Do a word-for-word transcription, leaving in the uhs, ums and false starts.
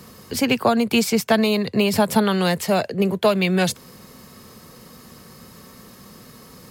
silikoonitissistä, niin, niin sä oot sanonut, että se niin kuin toimii myös